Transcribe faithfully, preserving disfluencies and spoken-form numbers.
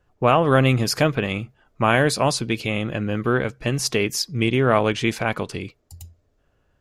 While running his company, Myers also became a member of Penn State's meteorology faculty.